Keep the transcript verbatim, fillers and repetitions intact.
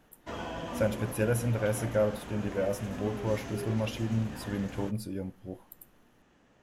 Sein spezielles Interesse galt den diversen Rotor-Schlüsselmaschinen sowie Methoden zu ihrem Bruch.